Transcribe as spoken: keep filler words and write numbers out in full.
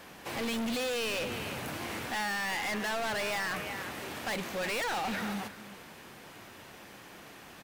അല്ലെങ്കിൽ എന്താ പറയാ പരിപ്പൊടിയോ